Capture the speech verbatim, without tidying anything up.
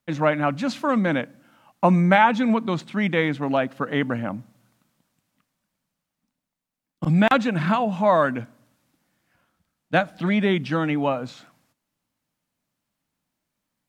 right now, just for a minute, imagine what those three days were like for Abraham. Imagine how hard that three-day journey was.